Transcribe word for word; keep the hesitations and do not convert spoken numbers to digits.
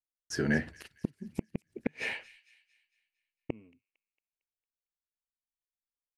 ですよね。うん。